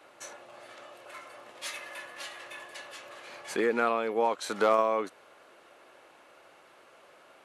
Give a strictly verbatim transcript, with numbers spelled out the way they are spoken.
See, it not only walks the dogs,